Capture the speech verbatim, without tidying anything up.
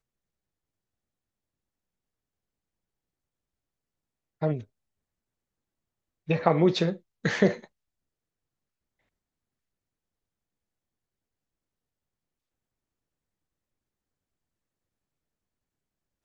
Anda, viajas mucho, ¿eh?